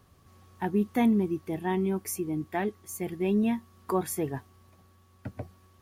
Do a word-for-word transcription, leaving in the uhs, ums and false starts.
Habita en Mediterráneo occidental, Cerdeña, Córcega.